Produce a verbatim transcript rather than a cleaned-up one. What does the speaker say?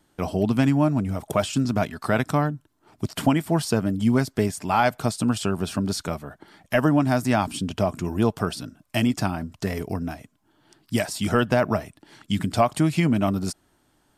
Get a hold of anyone when you have questions about your credit card? With twenty-four seven U S-based live customer service from Discover, everyone has the option to talk to a real person, anytime, day or night. Yes, you heard that right. You can talk to a human on the Discover